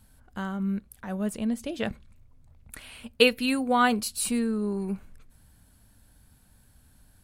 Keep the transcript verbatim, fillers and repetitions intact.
um, I was Anastasia. If you want to